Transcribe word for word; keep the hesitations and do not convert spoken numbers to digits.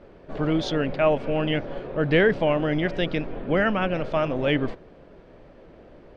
Producer in California or dairy farmer, and you're thinking, where am I going to find the labor?